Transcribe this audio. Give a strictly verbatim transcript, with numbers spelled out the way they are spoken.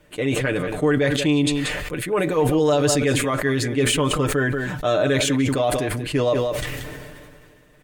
any kind of a quarterback change. But if you want to go Will Levis against Rutgers and give Sean Clifford uh, an extra week off to heal up,